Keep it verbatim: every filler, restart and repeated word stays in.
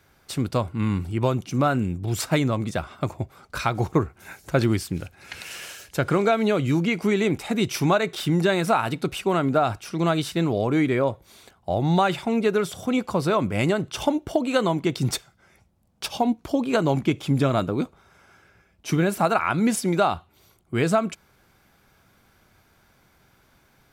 아침부터 음, 이번 주만 무사히 넘기자 하고 각오를 다지고 있습니다. 자, 그런가 하면요. 육이구일 님, 테디 주말에 김장해서 아직도 피곤합니다. 출근하기 싫은 월요일에요. 엄마 형제들 손이 커서요. 매년 천 포기가 넘게 김장, 천 포기가 넘게 김장을 한다고요? 주변에서 다들 안 믿습니다. 외삼